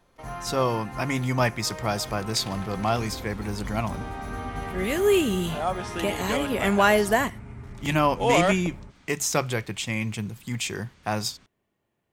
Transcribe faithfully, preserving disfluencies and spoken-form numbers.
So, I mean, you might be surprised by this one, but my least favorite is adrenaline. Really? Get out of here. And why is that? You know, or... maybe it's subject to change in the future as